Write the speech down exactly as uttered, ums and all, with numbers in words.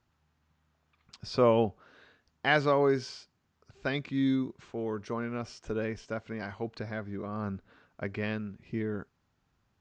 So, as always, thank you for joining us today, Stephanie. I hope to have you on again here